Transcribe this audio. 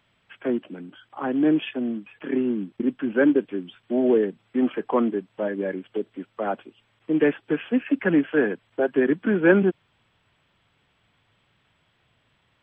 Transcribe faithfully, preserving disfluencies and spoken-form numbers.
statement, I mentioned three representatives who were being seconded by their respective parties. And I specifically said that the representative